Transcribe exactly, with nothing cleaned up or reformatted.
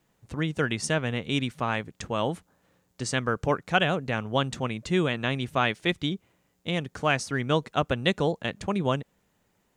three thirty-seven at eighty-five twelve. December pork cutout down one twenty-two at ninety-five fifty. And Class three milk up a nickel at twenty-one.